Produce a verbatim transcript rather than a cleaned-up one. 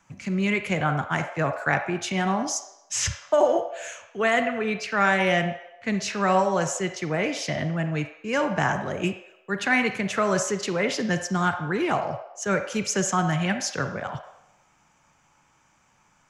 and communicate on the I feel crappy channels. So when we try and control a situation, when we feel badly, we're trying to control a situation that's not real. So it keeps us on the hamster wheel.